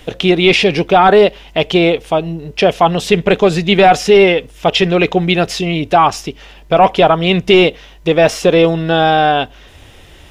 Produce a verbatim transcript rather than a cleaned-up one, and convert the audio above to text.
per chi riesce a giocare è che fa, cioè, fanno sempre cose diverse facendo le combinazioni di tasti, però chiaramente deve essere un...